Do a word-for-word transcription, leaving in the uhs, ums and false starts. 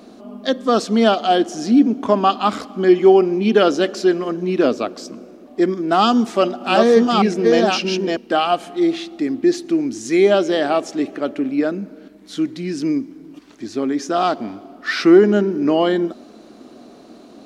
Etwas mehr als sieben Komma acht Millionen Niedersächsinnen und Niedersachsen. Im Namen von all diesen Menschen darf ich dem Bistum sehr, sehr herzlich gratulieren zu diesem, wie soll ich sagen, schönen neuen